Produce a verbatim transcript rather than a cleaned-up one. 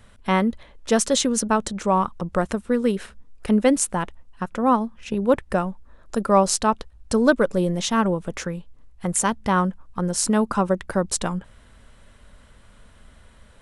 and, just as she was about to draw a breath of relief, convinced that, after all, she would go, the girl stopped deliberately in the shadow of a tree and sat down on the snow-covered curbstone.